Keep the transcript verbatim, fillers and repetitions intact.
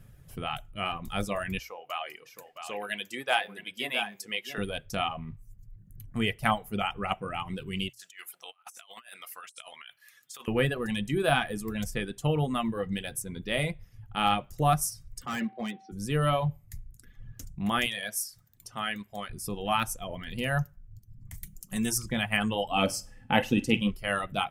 for that um, as our initial value. So we're going to do that in the beginning to make sure that um, we account for that wraparound that we need to do for the last element and the first element. So the way that we're going to do that is we're going to say the total number of minutes in a day uh, plus time points of zero minus time point. So the last element here, and this is going to handle us actually taking care of that